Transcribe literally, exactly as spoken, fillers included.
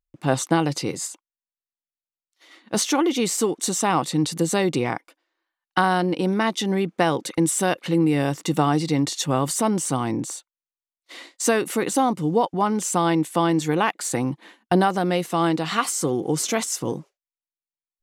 personalities. Astrology sorts us out into the zodiac, an imaginary belt encircling the Earth divided into twelve sun signs. So, for example, what one sign finds relaxing, another may find a hassle or stressful.